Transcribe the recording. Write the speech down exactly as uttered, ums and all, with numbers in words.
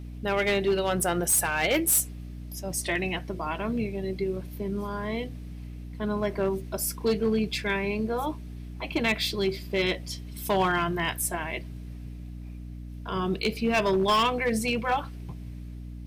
Now we're going to do the ones on the sides. So starting at the bottom, you're going to do a thin line, kind of like a, a squiggly triangle. I can actually fit four on that side. Um, if you have a longer zebra,